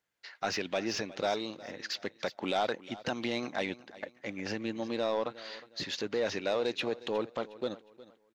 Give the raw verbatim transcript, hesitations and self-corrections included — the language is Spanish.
Hacia el Valle Central, eh, espectacular, y también hay un- en ese mismo mirador, si usted ve hacia el lado derecho, ve todo el parque, bueno,